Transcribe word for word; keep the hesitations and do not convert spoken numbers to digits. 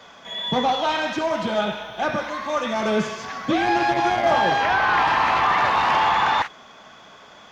From Atlanta, Georgia, epic recording artist, The Indigo Girls.